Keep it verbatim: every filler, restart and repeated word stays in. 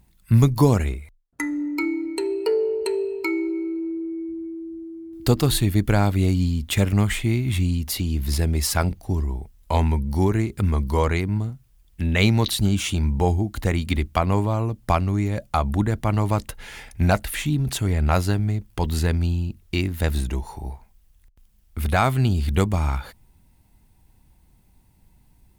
Mgory. Toto si vyprávějí černoši žijící v zemi Sankuru o Mguri Mgorim, nejmocnějším bohu, který kdy panoval, panuje a bude panovat nad vším, co je na zemi, pod zemí i ve vzduchu. V dávných dobách